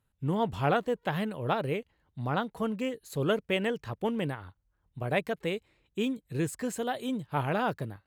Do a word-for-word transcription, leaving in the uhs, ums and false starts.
ᱱᱚᱶᱟ ᱵᱷᱟᱲᱟᱛᱮ ᱛᱟᱦᱮᱱ ᱚᱲᱟᱜ ᱨᱮ ᱢᱟᱲᱟᱝ ᱠᱷᱚᱱ ᱜᱮ ᱥᱳᱞᱟᱨ ᱯᱮᱱᱮᱞ ᱛᱷᱟᱯᱚᱱ ᱢᱮᱱᱟᱜᱼᱟ ᱵᱟᱰᱟᱭ ᱠᱟᱛᱮ ᱤᱧ ᱨᱟᱹᱥᱠᱟᱹ ᱥᱟᱞᱟᱜ ᱤᱧ ᱦᱟᱦᱟᱲᱟ ᱟᱠᱟᱱᱟ ᱾